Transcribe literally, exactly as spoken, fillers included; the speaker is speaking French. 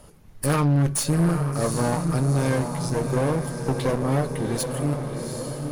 Hermotime, avant Anaxagore, proclama que l'esprit